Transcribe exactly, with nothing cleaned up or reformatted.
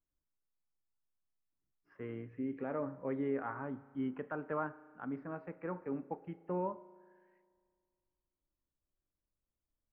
Sí, sí, claro. Oye, ay, ¿y qué tal te va? A mí se me hace, creo que un poquito,